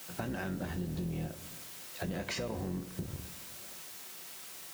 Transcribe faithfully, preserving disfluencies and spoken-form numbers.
أنعم أهل الدنيا، يعني أكثرهم